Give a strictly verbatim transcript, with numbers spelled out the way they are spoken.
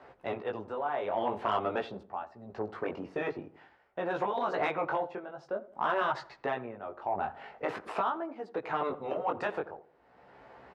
and it'll delay on-farm emissions pricing until twenty thirty. In his role as Agriculture Minister, I asked Damien O'Connor if farming has become more difficult